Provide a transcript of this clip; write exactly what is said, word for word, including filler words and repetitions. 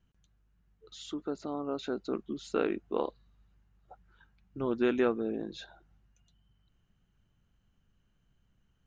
سوپتان را چطور دوست دارید؟ با نودل یا برنج؟